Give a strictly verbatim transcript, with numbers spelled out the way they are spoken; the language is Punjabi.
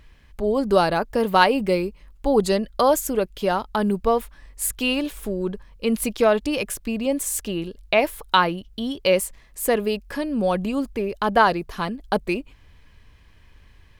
ਪੋਲ ਦੁਆਰਾ ਕਰਵਾਏ ਗਏ ਭੋਜਨ ਅਸੁਰੱਖਿਆ ਅਨੁਭਵ scale food ਇਨਸਿਕਿਓਰਿਟੀ experience scale F I E S ਸਰਵੇਖਣ ਮੋਡੀਊਲ ਤੇ ਅਧਾਰਿਤ ਹਨ ਅਤੇ